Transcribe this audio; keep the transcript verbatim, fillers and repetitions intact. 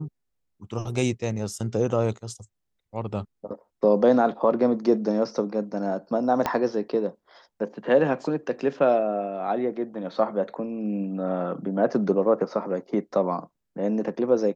وتروح جاي تاني يا اسطى. انت ايه رايك يا اسطى في الحوار ده؟ طب باين على الحوار جامد جدا يا اسطى بجد، انا اتمنى اعمل حاجه زي كده. بس تتهيألي هتكون التكلفه عاليه جدا يا صاحبي، هتكون آه، بمئات الدولارات يا صاحبي، اكيد طبعا، لان تكلفه زي